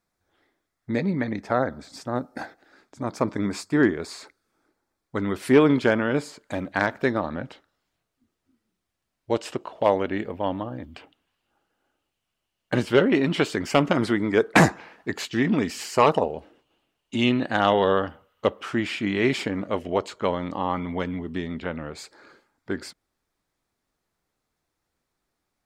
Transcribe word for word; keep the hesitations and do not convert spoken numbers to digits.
Many, many times. It's not, it's not something mysterious. When we're feeling generous and acting on it, what's the quality of our mind? And it's very interesting. Sometimes we can get extremely subtle in our appreciation of what's going on when we're being generous. Because